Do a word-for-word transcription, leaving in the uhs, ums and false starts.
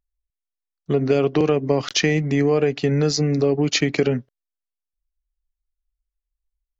Li derdora baxçeyê dîwarekî nizm dabû çêkirin.